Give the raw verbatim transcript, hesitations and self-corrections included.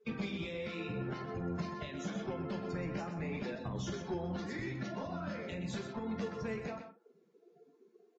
B A. En ze komt op twee K mede als ze komt. En ze komt op twee K.